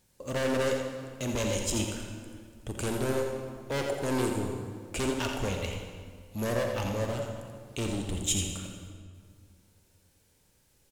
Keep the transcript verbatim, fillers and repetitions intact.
romre e mbele chik, to kendo ok onego kel akwede moro amora e rito chik.